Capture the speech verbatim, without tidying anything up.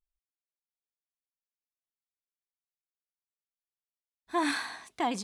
はあ、大丈